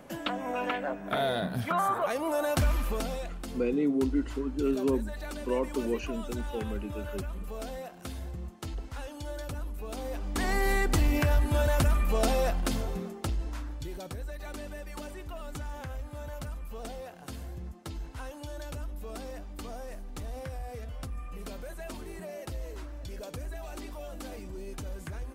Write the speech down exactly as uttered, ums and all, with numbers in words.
Many wounded soldiers were brought to Washington for medical treatment.